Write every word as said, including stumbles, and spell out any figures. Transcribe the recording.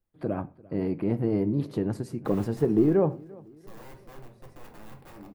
Tra, eh, que es de Nietzsche. No sé si conoces el libro.